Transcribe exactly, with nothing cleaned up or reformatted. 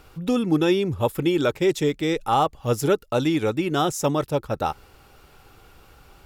Abdul મુનઇમ Hafni લખે છે કે આપ હઝરત અલી રદિ.ના સમર્થક હતા.